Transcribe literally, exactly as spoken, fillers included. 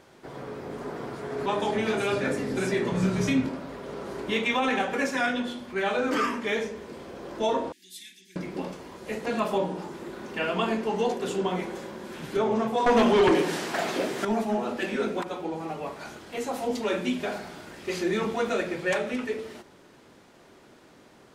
Va cogido desde la tesis, trescientos sesenta y cinco. Y equivalen a trece años reales de Venus, que es por doscientos veinticuatro. Esta es la fórmula. Que además estos dos te suman esto. Es una fórmula muy bonita. Es una fórmula tenida en cuenta por los anahuacas. Esa fórmula indica que se dieron cuenta de que realmente